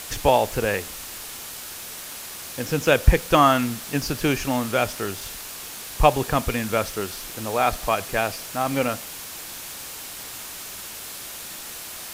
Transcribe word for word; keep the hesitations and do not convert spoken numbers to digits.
baseball today. And since I picked on institutional investors, public company investors in the last podcast, now I'm going to